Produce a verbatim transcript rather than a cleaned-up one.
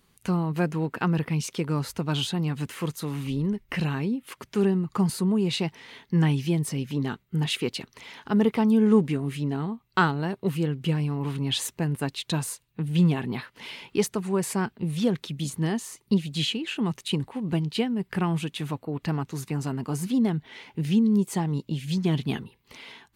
To według amerykańskiego Stowarzyszenia Wytwórców Win kraj, w którym konsumuje się najwięcej wina na świecie. Amerykanie lubią wino, ale uwielbiają również spędzać czas w winiarniach. Jest to w U S A wielki biznes i w dzisiejszym odcinku będziemy krążyć wokół tematu związanego z winem, winnicami i winiarniami.